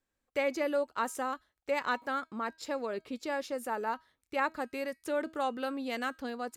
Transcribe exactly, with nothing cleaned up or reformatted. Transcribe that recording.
ते जे लोक आसा ते आतां मातशे वळखीचे अशे जाला त्या खातीर चड प्रोब्लम येना थंय वच